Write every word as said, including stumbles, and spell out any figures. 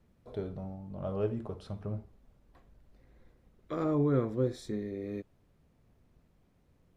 dans, dans la vraie vie, quoi, tout simplement. Ah ouais, en vrai, c'est